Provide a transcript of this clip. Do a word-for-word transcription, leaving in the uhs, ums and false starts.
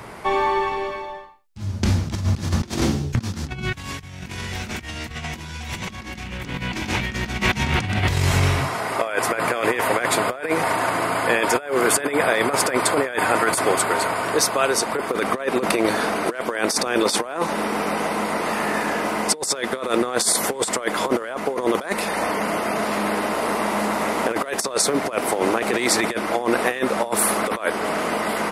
Hi, it's Matt Cohen here from Action Boating, and today we're presenting a Mustang twenty-eight hundred Sports Cruiser. This boat is equipped with a great looking wraparound stainless rail. It's also got a nice four-stroke Honda outboard on the back, and a great size swim platform, make it easy to get on and off the boat.